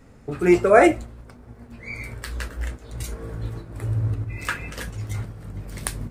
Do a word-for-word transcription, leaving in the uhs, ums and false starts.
Kumplito ay.